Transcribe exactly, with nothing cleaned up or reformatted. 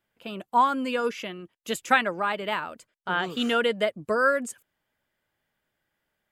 on the ocean, just trying to ride it out. Uh, he noted that birds